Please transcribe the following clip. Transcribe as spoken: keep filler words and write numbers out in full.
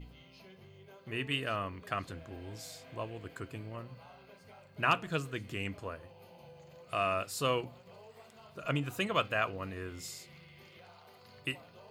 Maybe um, Compton Bulls level, the cooking one. Not because of the gameplay. Uh, so, I mean, the thing about that one is, it